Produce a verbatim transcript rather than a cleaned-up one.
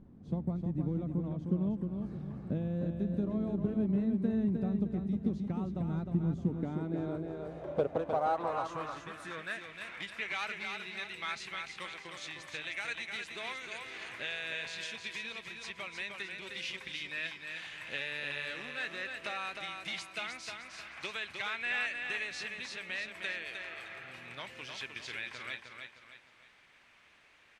So quanti di voi la conoscono, eh, tenterò brevemente, intanto che Tito scalda un attimo il suo cane per prepararlo alla sua esibizione, di spiegarvi in linea di massima in che cosa consiste. Le gare di Disc Dog eh, si suddividono principalmente in due discipline, eh, una è detta di distance, dove il cane deve semplicemente, non così semplicemente, non è